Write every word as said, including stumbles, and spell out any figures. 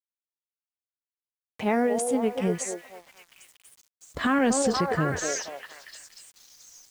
Parasiticus. Parasiticus.